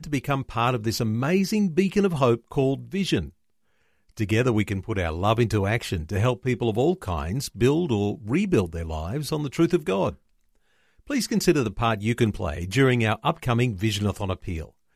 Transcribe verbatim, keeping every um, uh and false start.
to become part of this amazing beacon of hope called Vision. Together we can put our love into action to help people of all kinds build or rebuild their lives on the truth of God. Please consider the part you can play during our upcoming Vision-a-thon appeal.